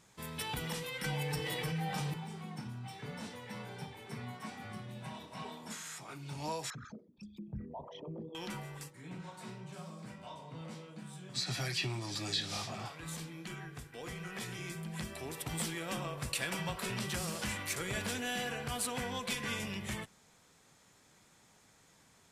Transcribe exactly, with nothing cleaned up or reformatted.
Of anne of. Akşam olur. Gün batınca bu sefer kimi buldun acaba bana? Kurt kuzuya kem bakınca köye döner nazo gelin.